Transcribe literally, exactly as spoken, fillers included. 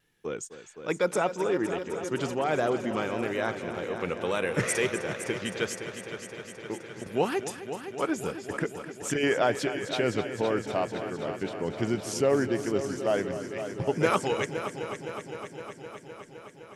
Like, that's absolutely ridiculous, which is why that would be my only reaction if I opened up the letter that stated that. Because you just, what? What is this? See, I chose a poor topic for my fishbowl because it's so ridiculous it's not even. No.